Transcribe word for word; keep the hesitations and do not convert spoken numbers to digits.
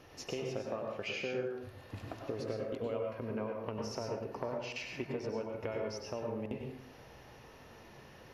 this case, I thought for sure there was going to be oil coming out on the side of the clutch because of what the guy was telling me.